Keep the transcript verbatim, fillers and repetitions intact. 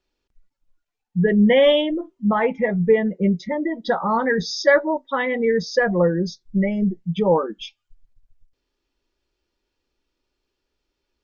The name might have been intended to honor several pioneer settlers named George.